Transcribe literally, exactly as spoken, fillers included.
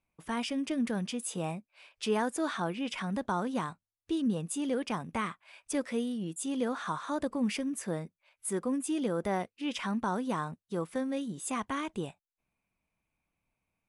发生症状之前，只要做好日常的保养，避免肌瘤长大，就可以与肌瘤好好的共生存。子宫肌瘤的日常保养有分为以下八点。